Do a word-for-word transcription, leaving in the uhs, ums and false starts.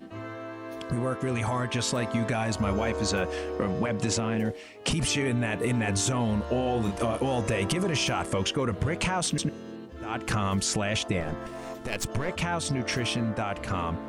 We work really hard, just like you guys. My wife is a, a web designer. Keeps you in that in that zone all uh, all day. Give it a shot, folks. Go to brickhouse dot com slash Dan. That's brickhouse nutrition dot com